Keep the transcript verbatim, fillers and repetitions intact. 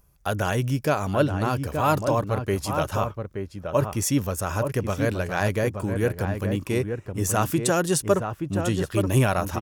ادائیگی کا عمل ناگوار طور پر پیچیدہ تھا، اور کسی وضاحت کے بغیر لگائے گئے کورئیر کمپنی کے اضافی چارجز پر مجھے یقین نہیں آ رہا تھا۔